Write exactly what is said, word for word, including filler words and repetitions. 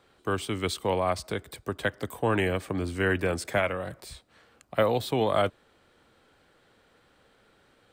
bursts of viscoelastic to protect the cornea from this very dense cataract. I also will add